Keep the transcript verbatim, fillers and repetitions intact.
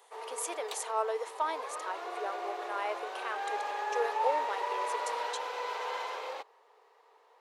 I consider Miss Harlow the finest type of young woman I have encountered during all my years of teaching.